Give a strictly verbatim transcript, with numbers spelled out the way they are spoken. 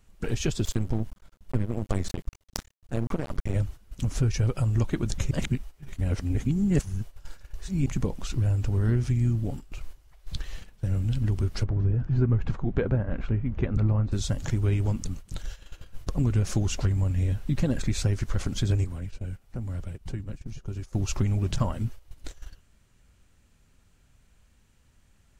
but it's just a simple, funny little basic. Then put it up here, and first you have to unlock it with the key. You can have see your box around to wherever you want. Then there's a little bit of trouble there. This is the most difficult bit about it, actually, getting the lines exactly where you want them. But I'm going to do a full screen one here. You can actually save your preferences anyway, so don't worry about it too much, just because it's full screen all the time.